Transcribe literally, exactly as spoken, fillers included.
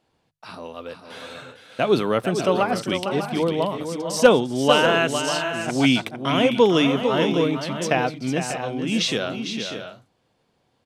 I love it. That was a reference was to last week, last if you're lost. So, last, last week, week, I believe I'm going to tap Miss Alicia